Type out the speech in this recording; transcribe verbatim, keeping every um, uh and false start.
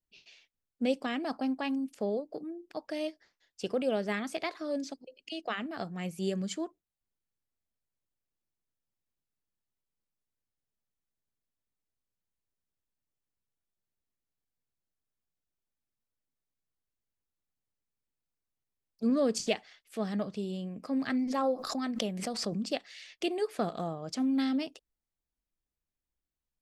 Mấy quán mà quanh quanh phố cũng ok, chỉ có điều là giá nó sẽ đắt hơn so với cái quán mà ở ngoài rìa một chút. Đúng rồi chị ạ, phở Hà Nội thì không ăn rau, không ăn kèm với rau sống chị ạ. Cái nước phở ở trong Nam ấy